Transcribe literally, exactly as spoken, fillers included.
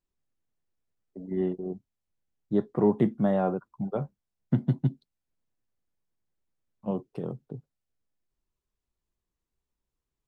ये ये pro tip मैं याद रखूंगा। Okay okay.